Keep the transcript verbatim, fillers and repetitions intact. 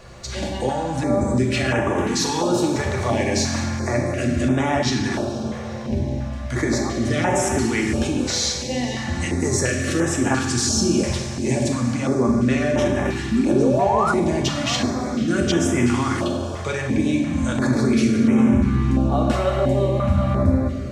All the, the categories, all the things that divide us, and, and imagine them. Because that's the way to peace. Yeah. Is that first you have to see it. You have to be able to imagine that. And the role of the imagination, not just in art, but in being a complete human being.